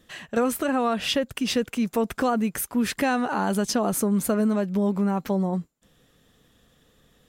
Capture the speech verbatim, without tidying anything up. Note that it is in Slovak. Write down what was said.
roztrhala všetky, všetky podklady k skúškam a začala som sa venovať blogu naplno.